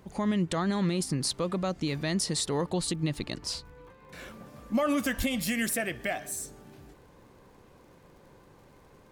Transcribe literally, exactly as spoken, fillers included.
Corpsman Darnell Mason spoke about the event's historical significance. Martin Luther King Junior said it best.